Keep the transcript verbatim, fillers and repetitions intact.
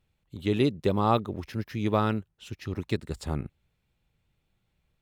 ییٚلہِ دٮ۪ماغ وٕچھنہٕ چھُ یِوان سُہ چھُ رُکِتھ گژھان۔